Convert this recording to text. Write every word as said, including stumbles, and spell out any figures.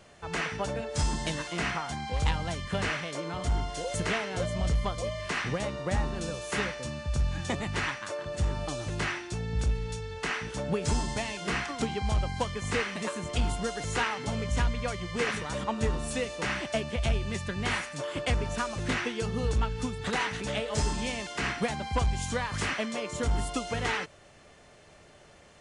Motherfucker in the Empire, L A, cut it, hey, you know. Together, this motherfucker, rap, rap, a little sicker. uh. We who banging through your motherfucking city. This is East Riverside, homie. Tell me, are you with me? I'm Little Sickle, aka Mister Nasty. Every time I creep through your hood, my crew's blasting. A O E M, grab the fucking strap and make sure the stupid ass